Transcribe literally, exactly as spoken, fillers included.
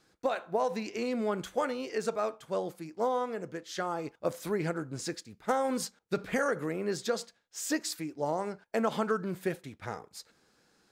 But while the AIM one twenty is about twelve feet long and a bit shy of three hundred sixty pounds, the Peregrine is just six feet long and one hundred fifty pounds.